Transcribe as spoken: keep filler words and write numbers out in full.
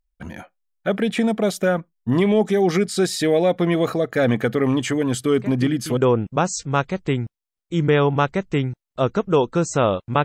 А причина проста. Не мог я ужиться с сиволапыми вахлаками, которым ничего не стоит наделить свой... Đồn, buzz marketing, email marketing, ở cấp độ cơ sở,